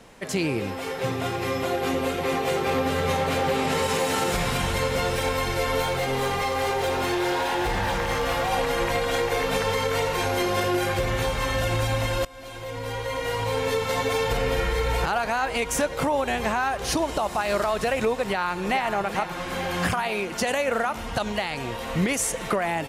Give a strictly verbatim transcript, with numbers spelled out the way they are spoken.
thirteen.เอาละครับอีกสักครู่หนึ่งครับช่วงต่อไปเราจะได้รู้กันอย่างแน่นอนนะครับใครจะได้รับตำแหน่ง Miss Grand